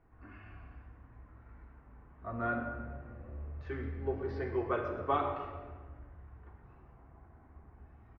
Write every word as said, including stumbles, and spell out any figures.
And then two lovely single beds at the back.